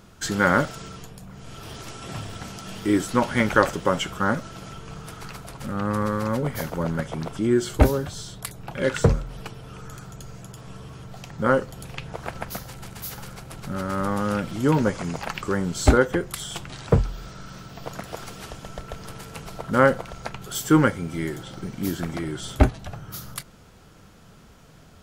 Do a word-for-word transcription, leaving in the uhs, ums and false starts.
Using that is not handcraft a bunch of crap. Uh, we had one making gears for us. Excellent. No. Uh, you're making green circuits. No. Still making gears. Using gears.